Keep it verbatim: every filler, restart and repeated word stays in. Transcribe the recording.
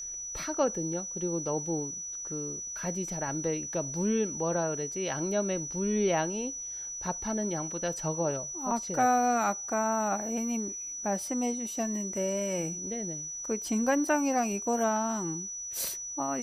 타거든요. 그리고 너무 그 가지 잘 안 배, 그러니까 물 뭐라 그러지? 양념의 물량이 밥하는 양보다 적어요. 확실히. 아까 아까 애님 말씀해 주셨는데 네네. 그 진간장이랑 이거랑 어,